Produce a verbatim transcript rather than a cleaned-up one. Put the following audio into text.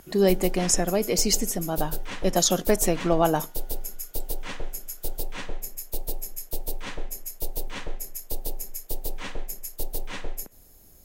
Du daiteken zerbait existitzen bada, eta zorpetze globala.